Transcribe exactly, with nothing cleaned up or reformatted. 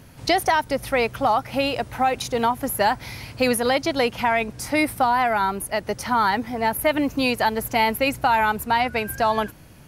Just after three o'clock, he approached an officer. He was allegedly carrying two firearms at the time. And now Seven News understands these firearms may have been stolen